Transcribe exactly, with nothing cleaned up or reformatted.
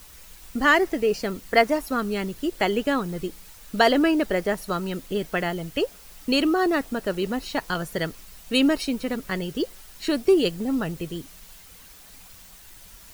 భారతదేశం ప్రజాస్వామ్యానికి తల్లిగా ఉన్నది. బలమైన ప్రజాస్వామ్యం ఏర్పడాలంటే నిర్మాణాత్మక విమర్శ అవసరం. విమర్శించడం అనేది శుద్ధి యజ్ఞం వంటిది.